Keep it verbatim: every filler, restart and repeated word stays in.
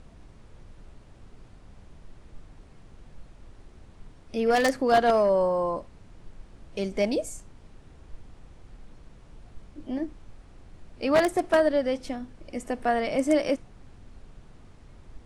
Igual has jugado el tenis, ¿no? Igual está padre, de hecho, está padre. Es, el- es